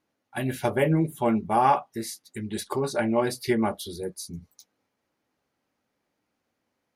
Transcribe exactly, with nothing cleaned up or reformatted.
Eine Verwendung von "war" ist, im Diskurs ein neues Thema zu setzen.